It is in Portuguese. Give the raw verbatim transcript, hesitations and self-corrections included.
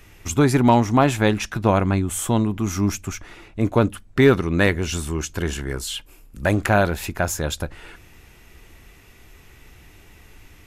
Os dois irmãos mais velhos que dormem o sono dos justos, enquanto Pedro nega Jesus três vezes. Bem cara fica a cesta.